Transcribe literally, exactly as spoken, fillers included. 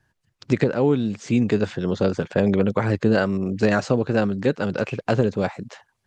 دي كانت اول سين كده في المسلسل، فاهم؟ جايب لك واحد كده قام زي عصابه كده، قامت جت قامت قتلت قتلت واحد.